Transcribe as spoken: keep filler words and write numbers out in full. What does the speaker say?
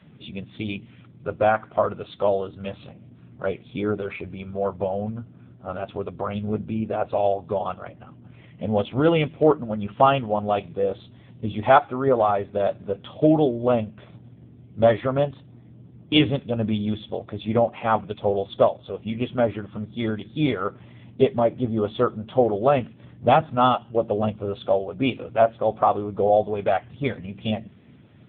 As you can see, the back part of the skull is missing. Right here there should be more bone. Uh, that's where the brain would be. That's all gone right now. And what's really important when you find one like this is you have to realize that the total length measurement isn't going to be useful because you don't have the total skull. So if you just measured from here to here, it might give you a certain total length. That's not what the length of the skull would be. That skull probably would go all the way back to here, and you can't